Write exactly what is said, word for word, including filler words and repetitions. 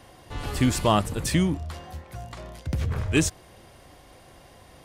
Two spots, a two. This